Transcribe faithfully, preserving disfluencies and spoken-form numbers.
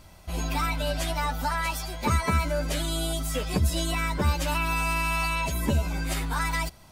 Cabelinho na voz, tá lá no beat, Thiago Anésio.